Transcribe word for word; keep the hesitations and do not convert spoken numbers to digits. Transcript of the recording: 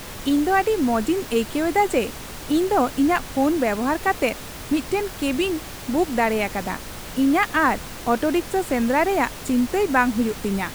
ᱤᱧ ᱫᱚ ᱟᱹᱰᱤ ᱢᱚᱡᱤᱧ ᱟᱹᱭᱠᱟᱹᱣ ᱮᱫᱟ ᱡᱮ ᱤᱧ ᱫᱚ ᱤᱧᱟᱹᱜ ᱯᱷᱳᱱ ᱵᱮᱵᱚᱦᱟᱨ ᱠᱟᱛᱮ ᱢᱤᱫᱴᱟᱝ ᱠᱮᱵᱤᱧ ᱵᱩᱠ ᱫᱟᱲᱮ ᱟᱠᱟᱫᱟ ᱾ ᱤᱧᱟᱹᱜ ᱟᱨ ᱚᱴᱳ ᱨᱤᱠᱥᱟ ᱥᱮᱸᱫᱽᱨᱟ ᱨᱮᱭᱟᱜ ᱪᱤᱱᱛᱟᱹᱭ ᱵᱟᱝ ᱦᱩᱭᱩᱜ ᱛᱤᱧᱟᱹ ᱾